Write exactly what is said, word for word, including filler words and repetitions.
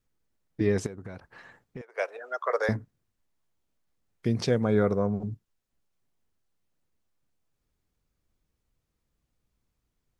Sí, es Edgar. Edgar, ya me acordé. Pinche mayordomo.